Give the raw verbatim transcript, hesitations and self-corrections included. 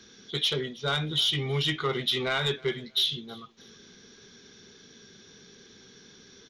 specializzandosi in musica originale per il cinema.